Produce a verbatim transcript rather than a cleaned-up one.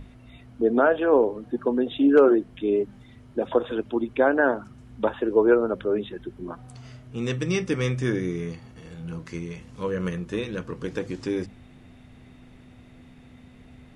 de mayo, estoy convencido de que la Fuerza Republicana va a ser gobierno en la provincia de Tucumán. Independientemente de lo que, obviamente, la propuesta que ustedes